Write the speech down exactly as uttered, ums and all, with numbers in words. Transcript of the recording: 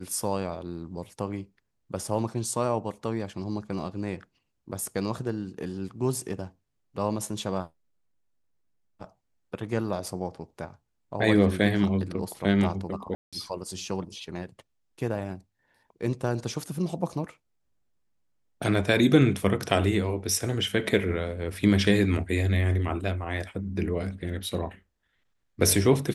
الصايع البلطجي. بس هو ما كانش صايع وبلطجي عشان هما كانوا أغنياء، بس كان واخد ال- الجزء ده، اللي هو مثلا شبه رجال العصابات وبتاع. هو ايوه اللي بيجيب فاهم حق قصدك، الأسرة فاهم بتاعته قصدك بقى، كويس. ويخلص الشغل الشمال كده يعني. انت انت شفت فيلم حبك نار؟ انا تقريبا اتفرجت عليه اه، بس انا مش فاكر آه، في مشاهد معينة يعني معلقة معايا لحد دلوقتي يعني بصراحة. بس شفت